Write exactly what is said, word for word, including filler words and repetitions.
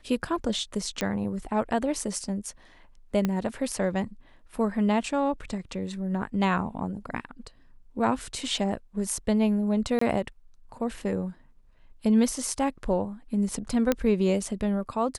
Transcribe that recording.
She accomplished this journey without other assistance than that of her servant, for her natural protectors were not now on the ground. Ralph Touchet was spending the winter at Corfu, and Missus Stackpole, in the September previous, had been recalled